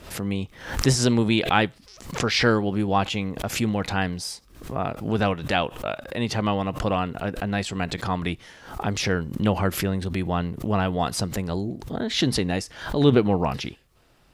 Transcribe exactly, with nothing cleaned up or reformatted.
for me. This is a movie I for sure will be watching a few more times, uh, without a doubt. Uh, anytime I want to put on a, a nice romantic comedy, I'm sure No Hard Feelings will be one when I want something, a, I shouldn't say nice, a little bit more raunchy.